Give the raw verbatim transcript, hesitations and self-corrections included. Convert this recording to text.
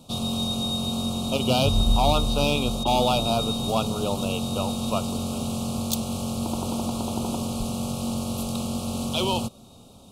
Hey guys, all I'm saying is all I have is one real nade. Don't fuck with me. I will